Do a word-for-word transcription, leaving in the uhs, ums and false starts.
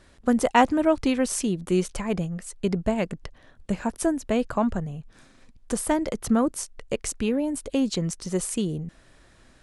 When the Admiralty received these tidings, it begged the Hudson's Bay Company to send its most experienced agents to the scene.